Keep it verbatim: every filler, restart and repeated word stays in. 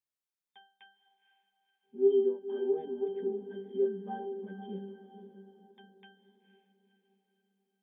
Ng'injo ang'wen mochung' achiel bang' machielo.